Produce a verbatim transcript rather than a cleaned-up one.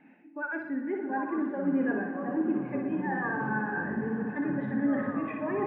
ورش الزيت وبعد كده تزودي لبن. لو انت بتحبيها بتحبي البشاميل خفيف شويه